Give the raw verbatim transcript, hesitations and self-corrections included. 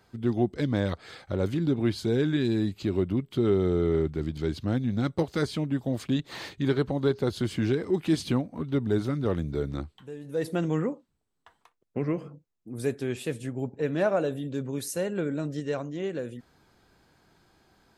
du groupe M R à la ville de Bruxelles et qui redoute, euh, David Weissman, une importation du conflit. Il répondait à ce sujet aux questions de Blaise van der Linden. David Weissman, bonjour. Bonjour. Vous êtes chef du groupe M R à la ville de Bruxelles. Lundi dernier, la ville